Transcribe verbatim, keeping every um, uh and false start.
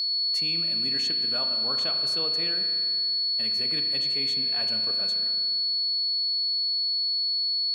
Team and Leadership Development Workshop Facilitator, and Executive Education Adjunct Professor.